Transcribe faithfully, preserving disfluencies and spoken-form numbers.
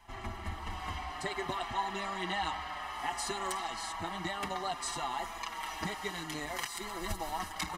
Taken by Palmieri now. At center ice. Coming down the left side. Picking in there to seal him off.